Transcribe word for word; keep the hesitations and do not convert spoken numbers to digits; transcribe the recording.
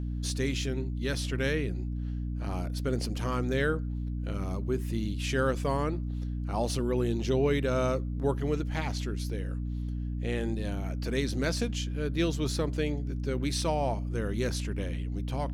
station yesterday and uh, spending some time there uh, with the Share-a-thon. I also really enjoyed uh, working with the pastors there. And uh, today's message uh, deals with something that uh, we saw there yesterday. We talked